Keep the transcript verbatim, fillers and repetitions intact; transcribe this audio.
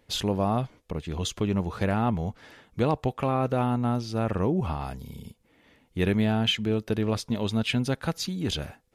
Slova proti Hospodinovu chrámu byla pokládána za rouhání. Jeremiáš byl tedy vlastně označen za kacíře.